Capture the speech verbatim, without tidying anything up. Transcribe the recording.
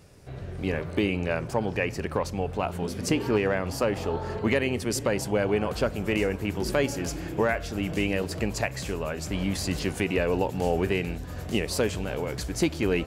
you know, being um, promulgated across more platforms, particularly around social, we're getting into a space where we're not chucking video in people's faces, we're actually being able to contextualize the usage of video a lot more within, you know, social networks particularly.